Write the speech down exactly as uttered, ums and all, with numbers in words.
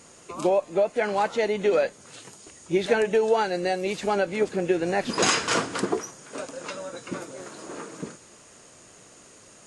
Go, go up there and watch Eddie do it. He's going to do one, and then each one of you can do the next one.